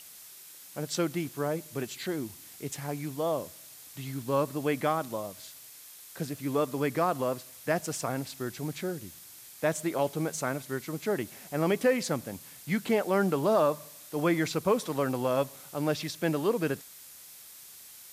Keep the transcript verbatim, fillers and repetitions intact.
And it's so deep, right? But it's true. It's how you love. Do you love the way God loves? Because if you love the way God loves, that's a sign of spiritual maturity. That's the ultimate sign of spiritual maturity. And let me tell you something. You can't learn to love the way you're supposed to learn to love unless you spend a little bit of time